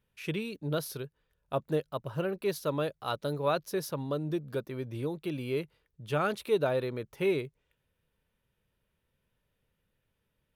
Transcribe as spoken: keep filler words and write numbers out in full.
श्री नस्र अपने अपहरण के समय आतंकवाद से संबंधित गतिविधियों के लिए जाँच के दायरे में थे।